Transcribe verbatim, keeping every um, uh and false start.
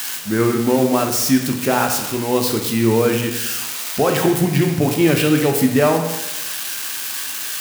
Meu irmão Marcito Castro conosco aqui hoje. Pode confundir um pouquinho achando que é o Fidel.